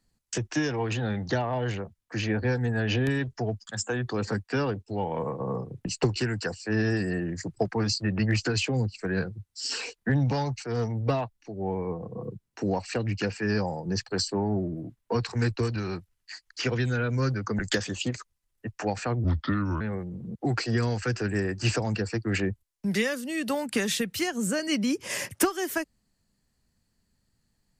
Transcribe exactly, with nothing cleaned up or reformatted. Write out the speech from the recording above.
C'était à l'origine un garage que j'ai réaménagé pour installer le torréfacteur et pour euh, stocker le café. Et je propose aussi des dégustations. Donc il fallait une banque, un bar pour euh, pouvoir faire du café en espresso ou autres méthodes qui reviennent à la mode comme le café filtre et pouvoir faire goûter euh, aux clients en fait les différents cafés que j'ai. Bienvenue donc chez Pierre Zanelli, torréfacteur.